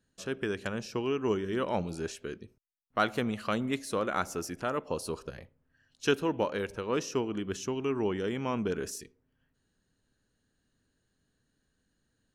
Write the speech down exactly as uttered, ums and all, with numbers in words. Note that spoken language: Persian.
چه پیدا کردن شغل رویایی رو آموزش بدیم، بلکه می‌خوایم یک سوال اساسی‌تر رو پاسخ دهیم: چطور با ارتقای شغلی به شغل رویاییمان برسیم؟